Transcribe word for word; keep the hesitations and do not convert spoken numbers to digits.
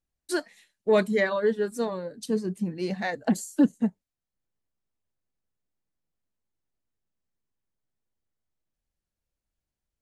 我天，我就觉得这种人确实挺厉害的。